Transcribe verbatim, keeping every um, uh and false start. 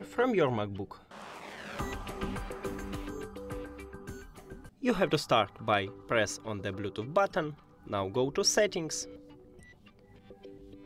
from your MacBook. You have to start by press on the Bluetooth button. Now go to Settings.